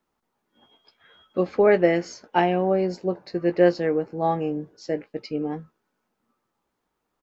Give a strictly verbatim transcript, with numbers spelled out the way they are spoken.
"Before this, I always looked to the desert with longing," said Fatima.